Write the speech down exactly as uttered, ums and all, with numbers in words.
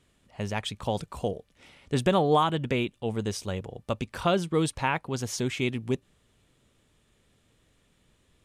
has actually called a cult. There's been a lot of debate over this label, but because Rose Pak was associated with